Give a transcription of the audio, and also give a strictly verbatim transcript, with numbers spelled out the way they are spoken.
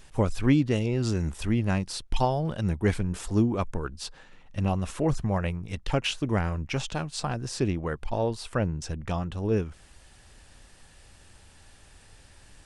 For three days and three nights Paul and the griffin flew upwards, and on the fourth morning it touched the ground just outside the city where Paul's friends had gone to live.